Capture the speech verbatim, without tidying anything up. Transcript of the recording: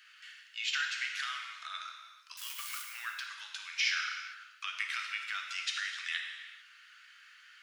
you start to become uh, a little bit more difficult to insure. But because we've got the experience on the